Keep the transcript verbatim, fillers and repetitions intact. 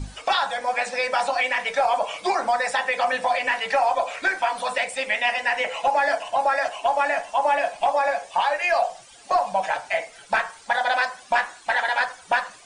Pas de mauvaise rébation in at the club. Tout le monde est sapé comme il faut in at the club. Les femmes sont sexy, vénère in at the. On va le, on va le, on va le, on va le, on va le. Allez, oh. Bombo clap, eh. Bat, bat, bat, bat, bat, bat, bat, bat, bat.